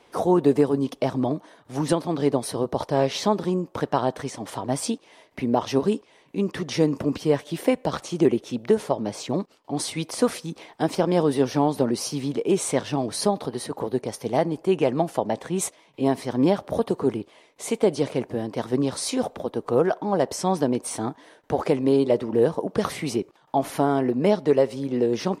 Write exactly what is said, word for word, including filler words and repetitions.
Micro de Véronique Herman, vous entendrez dans ce reportage Sandrine, préparatrice en pharmacie, puis Marjorie, une toute jeune pompière qui fait partie de l'équipe de formation. Ensuite, Sophie, infirmière aux urgences dans le civil et sergent au centre de secours de Castellane, est également formatrice et infirmière protocolée. C'est-à-dire qu'elle peut intervenir sur protocole en l'absence d'un médecin pour calmer la douleur ou perfuser. Enfin, le maire de la ville, Jean